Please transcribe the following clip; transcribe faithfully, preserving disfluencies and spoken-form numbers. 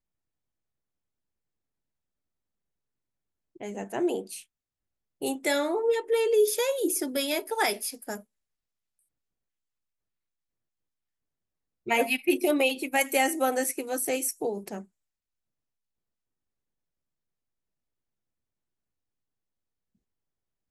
Exatamente. Então, minha playlist é isso, bem eclética. Mas dificilmente vai ter as bandas que você escuta.